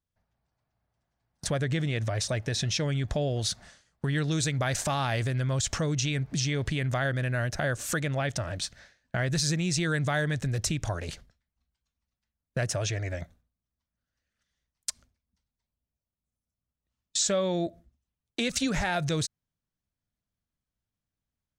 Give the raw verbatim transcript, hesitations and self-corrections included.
That's why they're giving you advice like this and showing you polls where you're losing by five in the most pro-G O P environment in our entire friggin' lifetimes. All right, this is an easier environment than the Tea Party. That tells you anything. So if you have those